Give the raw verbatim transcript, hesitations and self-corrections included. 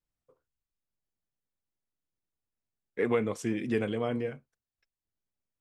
Eh, bueno, sí, y en Alemania.